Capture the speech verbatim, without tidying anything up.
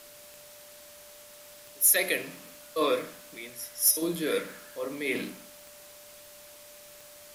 The second, "ur", means soldier or male.